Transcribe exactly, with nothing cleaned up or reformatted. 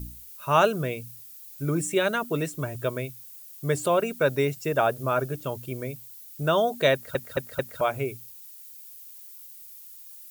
हाल में, Louisiana police महिकमे Missouri प्रदेश जे राॼमार्ग चौकी में नओं क़ैदख़ानो आहे।